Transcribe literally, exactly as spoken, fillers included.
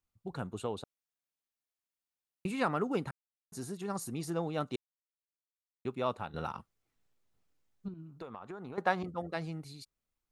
不肯不受伤。你去想嘛，如果你谈只是就像史密斯任务一样，你就不要谈了啦。嗯，对嘛，就是你会担心东担心西，